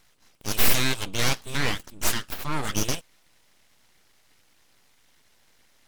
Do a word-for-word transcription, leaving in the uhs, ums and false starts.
We have a black mark inside the forward ear.